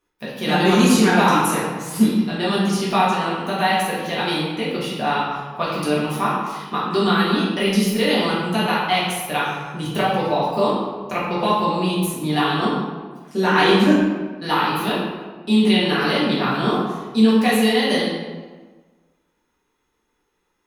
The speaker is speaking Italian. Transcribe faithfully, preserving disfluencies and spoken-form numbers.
Perché Una l'abbiamo bellissima anticipata notizia. sì, l'abbiamo anticipato in una puntata extra chiaramente, che è uscita qualche giorno fa, ma domani registreremo una puntata extra di Troppo Poco, Troppo Poco meets Milano, Live. live, in Triennale a Milano, in occasione del